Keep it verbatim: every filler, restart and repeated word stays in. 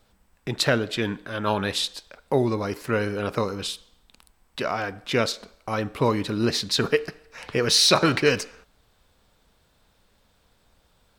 intelligent and honest all the way through, and I thought it was, I just, I implore you to listen to it. It was so good.